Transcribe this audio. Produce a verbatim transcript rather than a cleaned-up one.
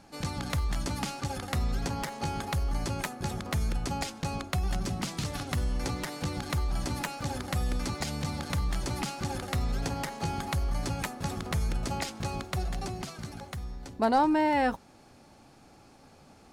به نام